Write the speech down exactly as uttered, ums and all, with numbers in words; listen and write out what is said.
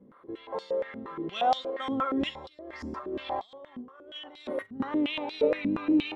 Well, the riches of earthly fame